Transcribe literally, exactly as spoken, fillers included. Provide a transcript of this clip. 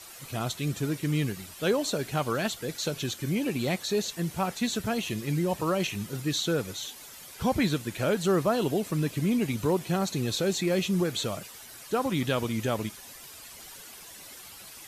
casting to the community. They also cover aspects such as community access and participation in the operation of this service. Copies of the codes are available from the Community Broadcasting Association website, w w w